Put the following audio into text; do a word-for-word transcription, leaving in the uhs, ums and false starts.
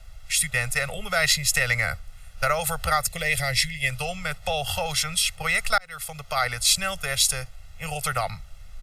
studenten en onderwijsinstellingen. Daarover praat collega Julien Dom met Paul Goosens, projectleider van de pilot sneltesten in Rotterdam.